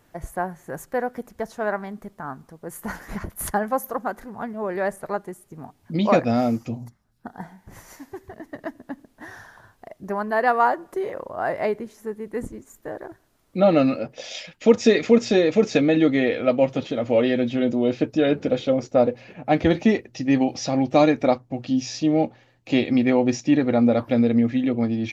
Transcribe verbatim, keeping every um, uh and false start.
È sta- spero che ti piaccia veramente tanto questa ragazza. Al vostro matrimonio voglio essere la testimone. Mica Ora, tanto. devo andare avanti o hai hai deciso di desistere? No, no, no. Forse, forse, forse è meglio che la porto a cena fuori, hai ragione tu, effettivamente lasciamo stare. Anche perché ti devo salutare tra pochissimo, che mi devo vestire per andare a prendere mio figlio, come ti dicevo.